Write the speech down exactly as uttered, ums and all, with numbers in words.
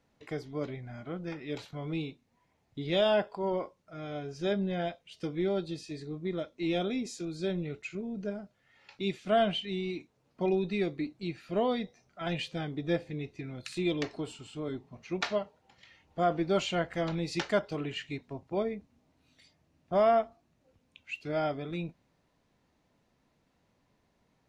zbori narode, jer smo mi jako a, zemlja što bi ođe se izgubila i Alisa u zemlju čuda i Franš i poludio bi i Freud, Einstein bi definitivno cijelu kosu svoju počupa, pa bi došao kao nizi katolički popoj, pa što ja velim